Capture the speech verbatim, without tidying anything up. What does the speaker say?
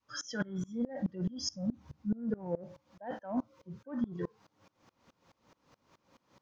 sur les îles de Luçon, Mindoro, Batan et Polillo.